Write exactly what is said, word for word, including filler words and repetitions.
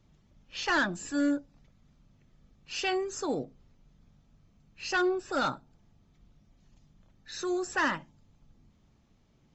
上司，申诉，声色，疏散。